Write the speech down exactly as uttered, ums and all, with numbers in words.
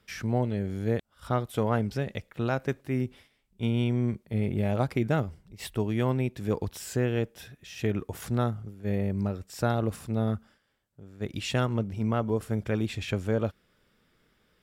שמונה ואחר צהריים זה, הקלטתי עם יערה קידר, היסטוריונית ועוצרת של אופנה ומרצה על אופנה, ואישה מדהימה באופן כללי ששווה לך